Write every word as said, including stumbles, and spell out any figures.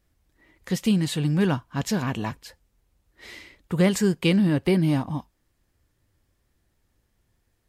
Christine Sølling Møller har tilrettelagt. Du kan altid genhøre den her og